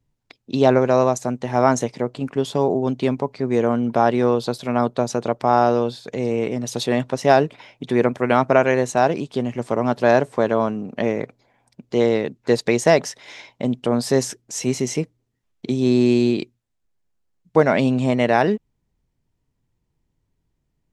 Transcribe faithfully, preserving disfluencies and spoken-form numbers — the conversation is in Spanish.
y ha logrado bastantes avances. Creo que incluso hubo un tiempo que hubieron varios astronautas atrapados eh, en la estación espacial y tuvieron problemas para regresar y quienes lo fueron a traer fueron eh, de, de SpaceX. Entonces, sí, sí, sí. Y bueno, en general,